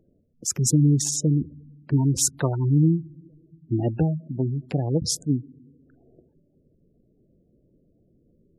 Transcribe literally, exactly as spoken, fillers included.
Skrze jsem k nám skláněný nebe, Boží království.